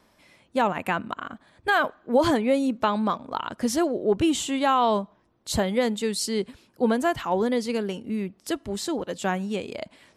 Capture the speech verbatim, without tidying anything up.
要来干嘛？那我很愿意帮忙啦，可是 我, 我必须要承认，就是我们在讨论的这个领域，这不是我的专业耶。